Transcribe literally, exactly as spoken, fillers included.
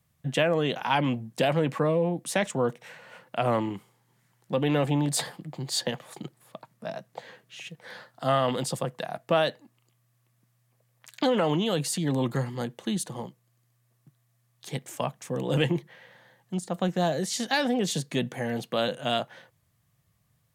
generally, I'm definitely pro sex work. Um, let me know if you need samples. Fuck that shit. Um, and stuff like that. But I don't know, when you like see your little girl, I'm like, please don't get fucked for a living and stuff like that. It's just, I think it's just good parents, but uh,